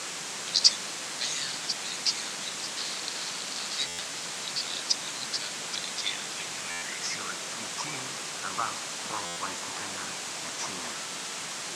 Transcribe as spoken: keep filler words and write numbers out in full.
Sio tu timu ambao wao walikutana na timu